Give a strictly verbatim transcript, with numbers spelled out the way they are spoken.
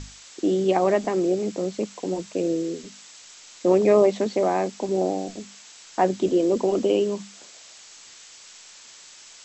y ahora también, entonces como que, según yo, eso se va como adquiriendo, como te digo.